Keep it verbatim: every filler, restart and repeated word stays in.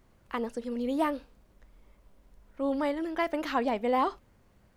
อ่านหนังสือพิมพ์วันนี้หรือยังรู้ไหมเรื่องนึงใกล้เป็นข่าวใหญ่ไปแล้ว